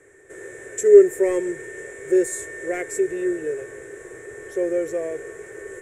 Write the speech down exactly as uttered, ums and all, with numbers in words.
to and from this rack C D U unit. So there's a